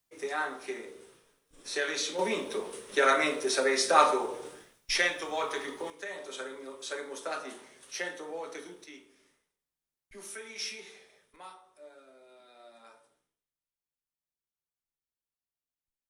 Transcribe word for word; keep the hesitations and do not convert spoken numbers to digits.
Anche se avessimo vinto, chiaramente sarei stato cento volte più contento, saremmo, saremmo stati cento volte tutti più felici, ma eh,